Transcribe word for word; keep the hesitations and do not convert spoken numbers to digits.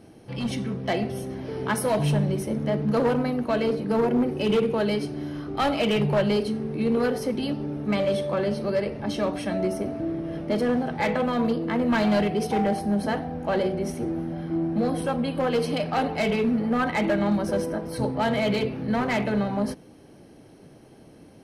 Institute types असं option दिसेल. त्यात government college, government added college, unaided college, university manage college वगैरे असे ऑप्शन दिसेल. त्याच्यानंतर ऑटोनॉमी आणि मायनॉरिटी स्टेटसनुसार कॉलेज दिसतील. Most of the college hey unaided, non autonomous असतात. सो अनएडेड, नॉन ऑटोनॉमस